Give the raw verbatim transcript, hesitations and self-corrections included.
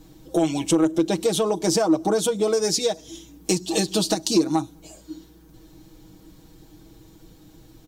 con mucho respeto. Es que eso es lo que se habla. Por eso yo le decía, esto, esto está aquí, hermano.